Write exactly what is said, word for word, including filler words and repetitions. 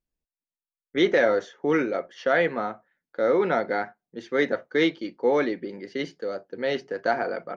Videos hullab Shaima ka õunaga, mis võidab kõigi koolipingis istuvate meeste tähelepanu.